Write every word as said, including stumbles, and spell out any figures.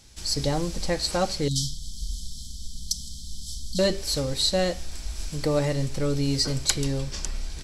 So download the text file too. Good, so we're set. And go ahead and throw these into